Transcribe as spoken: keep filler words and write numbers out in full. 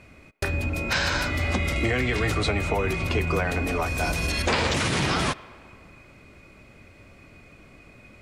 You're gonna get wrinkles on your forehead if you keep glaring at me like that.